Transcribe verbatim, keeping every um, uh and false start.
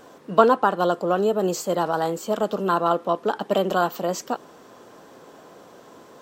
Bona part de la colònia benissera a València retornava al poble a prendre la fresca